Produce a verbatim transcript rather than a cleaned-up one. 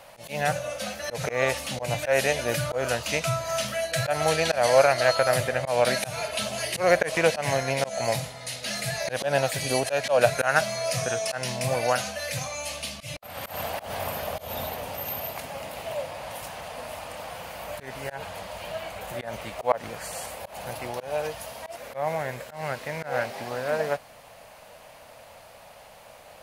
Argentina, lo que es Buenos Aires, del pueblo en sí. Están muy lindas las gorras, mirá acá también tenés más gorritas. Yo creo que este estilo están muy lindos, como depende, no sé si te gusta esta o las planas, pero están muy buenas. Sería de anticuarios, antigüedades. Vamos a entrar a una tienda de antigüedades.